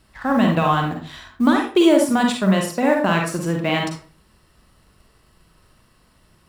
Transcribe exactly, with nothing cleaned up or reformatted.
Hermandon might be as much for Miss Fairfax's advantage